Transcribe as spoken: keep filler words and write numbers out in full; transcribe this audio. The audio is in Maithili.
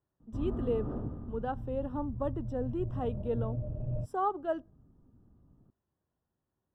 जीत लेब, मुदा फेर हम बड्ड जल्दी थाकि गेलहुँ। सब गलती